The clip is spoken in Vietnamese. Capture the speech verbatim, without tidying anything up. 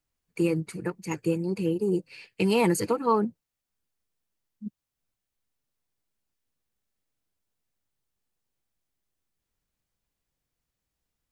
tiền, chủ động trả tiền như thế thì em nghĩ là nó sẽ tốt hơn.